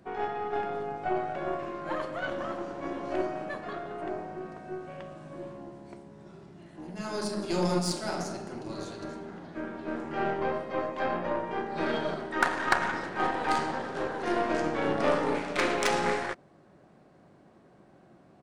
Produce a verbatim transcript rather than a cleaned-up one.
Now isn't Johann Strauss that composed it?